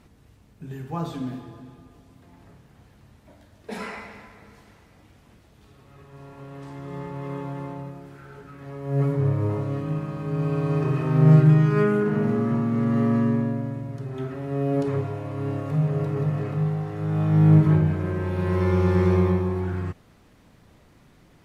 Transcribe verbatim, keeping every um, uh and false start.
les voies humaines.